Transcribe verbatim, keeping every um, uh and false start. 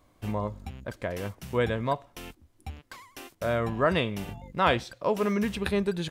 Man, even kijken. Hoe heet de map? Uh, running. Nice. Over een minuutje begint het, dus